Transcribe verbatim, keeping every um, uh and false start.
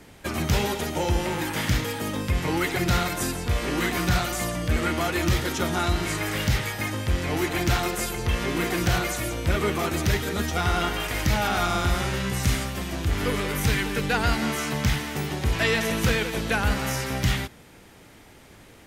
Pole to pole, we can dance, we can dance. Everybody look at your hands. We can dance, we can dance. Everybody's taking a chance. Well, it's safe to dance. Yes, it's safe to dance.